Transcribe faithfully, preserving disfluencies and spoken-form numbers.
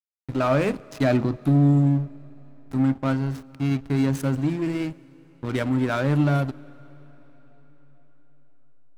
A ver, si algo tú, tú me pasas qué, qué día estás libre, podríamos ir a verla.